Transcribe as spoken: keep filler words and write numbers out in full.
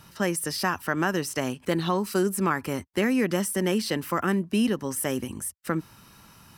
place to shop for Mother's Day than Whole Foods Market. They're your destination for unbeatable savings. From